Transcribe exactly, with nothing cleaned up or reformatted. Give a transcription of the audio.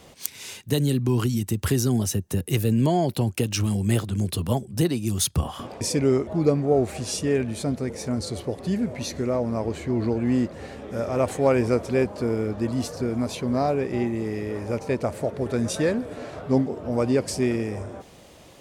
Daniel Bory était présent à cet événement en tant qu'adjoint au maire de Montauban, délégué au sport. C'est le coup d'envoi officiel du Centre d'excellence sportive, puisque là on a reçu aujourd'hui à la fois les athlètes des listes nationales et les athlètes à fort potentiel. Donc on va dire que c'est